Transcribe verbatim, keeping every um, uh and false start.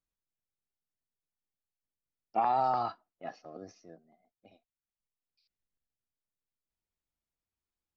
ああ、いや、そうですよね。ええ、